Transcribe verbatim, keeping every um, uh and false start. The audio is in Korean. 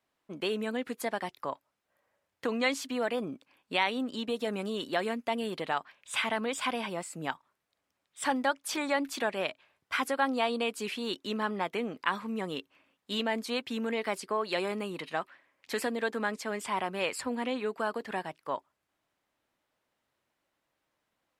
네 명을 붙잡아갔고 동년 십이월엔 야인 이백여 명이 여연 땅에 이르러 사람을 살해하였으며 선덕 칠 년 칠월에 파저강 야인의 지휘 임함나 등 아홉 명이 이만주의 비문을 가지고 여연에 이르러 조선으로 도망쳐온 사람의 송환을 요구하고 돌아갔고